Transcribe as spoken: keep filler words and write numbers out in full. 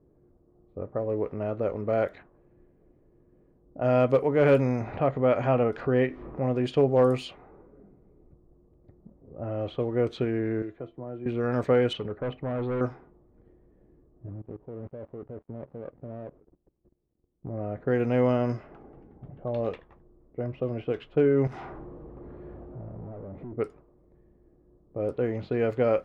So I probably wouldn't add that one back. Uh, but we'll go ahead and talk about how to create one of these toolbars. Uh, so we'll go to Customize User Interface under Customizer. And the recording software takes a minute for that to come up. I'm going to create a new one. I'll call it James seventy-six two. I'm not going to keep it. But there you can see I've got